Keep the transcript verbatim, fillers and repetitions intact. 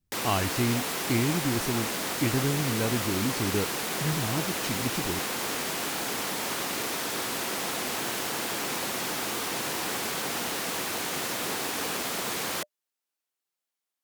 ആഴ്ചയിൽ ഏഴ് ദിവസവും ഇടവേളയില്ലാതെ ജോലി ചെയ്ത് ഞാൻ ആകെ ക്ഷീണിച്ചുപോയി.